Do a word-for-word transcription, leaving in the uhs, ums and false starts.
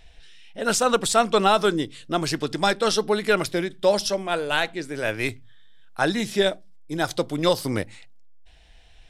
Ένας άνθρωπος σαν τον Άδωνη να μας υποτιμάει τόσο πολύ και να μας θεωρεί τόσο μαλάκες δηλαδή. Αλήθεια είναι αυτό που νιώθουμε.